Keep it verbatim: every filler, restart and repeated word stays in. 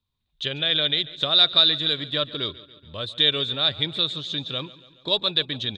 చెన్నైలోని చాలా కాలేజీల విద్యార్థులు బస్ డే రోజున హింస సృష్టించడం కోపం తెప్పించింది.